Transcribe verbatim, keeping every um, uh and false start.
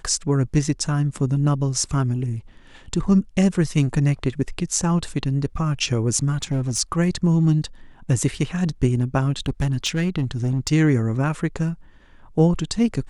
were a busy time for the Nobles family, to whom everything connected with Kit's outfit and departure was matter of as great moment as if he had been about to penetrate into the interior of Africa, or to take a